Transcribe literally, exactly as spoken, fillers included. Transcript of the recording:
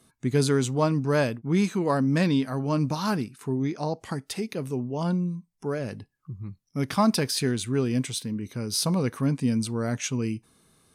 Because there is one bread, we who are many are one body, for we all partake of the one bread. Mm-hmm. The context here is really interesting because some of the Corinthians were actually